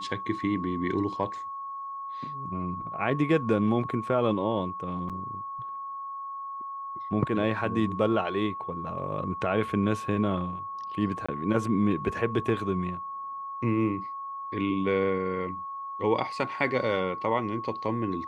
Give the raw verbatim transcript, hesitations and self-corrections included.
شك فيه، بي بيقولوا خطف. مم. عادي جدا، ممكن فعلا اه انت ممكن اي حد يتبلى عليك، ولا انت عارف الناس هنا في بتحب ناس م- بتحب تخدم يعني. امم ال هو احسن حاجه آه، طبعا ان انت تطمن